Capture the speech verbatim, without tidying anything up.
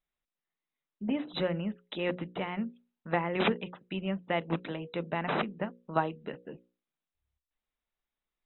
These journeys gave the Danes valuable experience that would later benefit the White vessels.